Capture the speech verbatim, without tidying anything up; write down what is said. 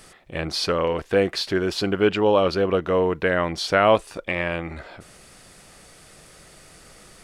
And so thanks to this individual, I was able to go down south and